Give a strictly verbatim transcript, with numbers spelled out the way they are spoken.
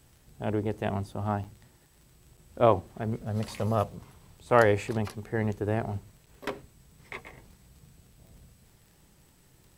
How do we get that one so high? Oh, I, I mixed them up. Sorry, I should have been comparing it to that one.